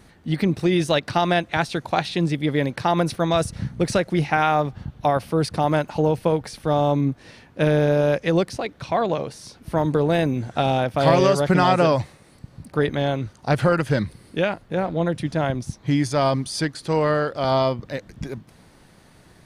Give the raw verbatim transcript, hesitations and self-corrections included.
You can please like comment, ask your questions if you have any comments from us. Looks like we have our first comment. Hello, folks, from, uh, it looks like Carlos from Berlin. Uh, if Carlos I Pinado. Great man. I've heard of him. Yeah, yeah, one or two times. He's um, Sigstore, uh,